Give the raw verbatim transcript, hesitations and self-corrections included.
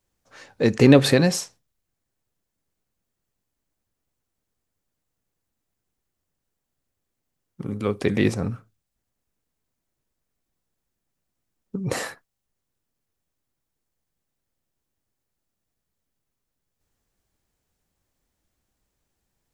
Eh, ¿tiene opciones? Lo utilizan.